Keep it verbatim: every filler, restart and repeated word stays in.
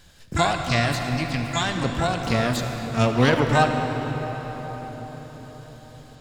podcast, and you can find the podcast uh, wherever pod...